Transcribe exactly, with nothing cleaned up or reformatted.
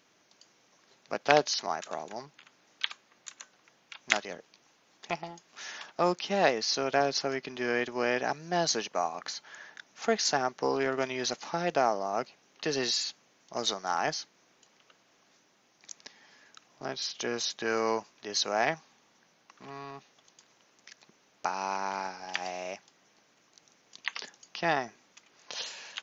But that's my problem. Not yet. Okay, so that's how we can do it with a message box. For example, you're going to use a file dialog. This is also nice. Let's just do this way. Mm. Bye. Okay.